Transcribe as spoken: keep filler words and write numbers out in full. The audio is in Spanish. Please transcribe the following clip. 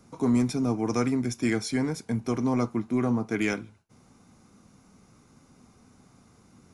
Comienzan a abordar investigaciones en torno a la cultura material.